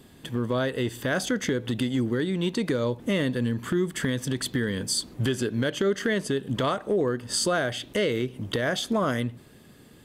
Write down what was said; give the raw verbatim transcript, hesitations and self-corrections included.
to provide a faster trip to get you where you need to go and an improved transit experience. Visit metrotransit dot org slash A dash line